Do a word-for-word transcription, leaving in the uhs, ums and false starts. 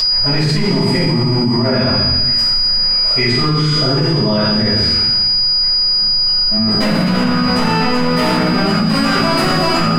And his single finger would move around. It looks a little like this.